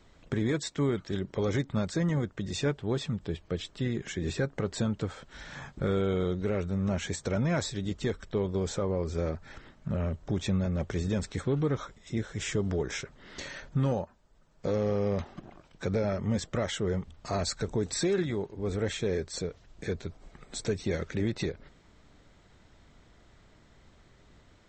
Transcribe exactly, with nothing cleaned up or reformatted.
приветствуют или положительно оценивают пятьдесят восемь, то есть почти шестьдесят процентов граждан нашей страны, а среди тех, кто голосовал за Путина на президентских выборах, их еще больше. Но когда мы спрашиваем, а с какой целью возвращается эта статья о клевете,